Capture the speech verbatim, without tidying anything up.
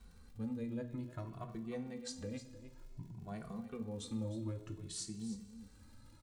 When they let me come up again next day, my uncle was nowhere to be seen.